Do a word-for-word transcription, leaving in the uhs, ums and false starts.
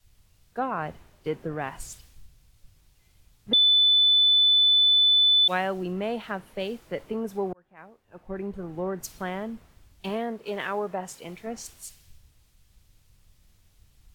God did the rest. While we may have faith that things will work out according to the Lord's plan and in our best interests,